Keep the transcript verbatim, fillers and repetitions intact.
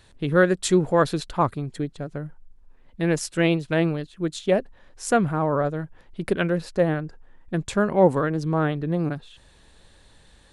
He heard the two horses talking to each other, in a strange language, which yet, somehow or other, he could understand, and turn over in his mind in English.